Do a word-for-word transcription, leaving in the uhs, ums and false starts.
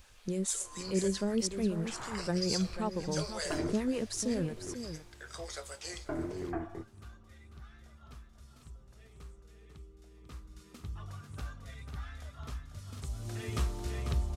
Yes, it is very strange, very improbable, very absurd.